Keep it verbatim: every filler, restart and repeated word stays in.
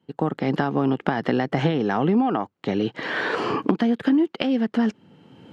korkeintaan voinut päätellä, että heillä oli monokkeli, mutta jotka nyt eivät välttämättä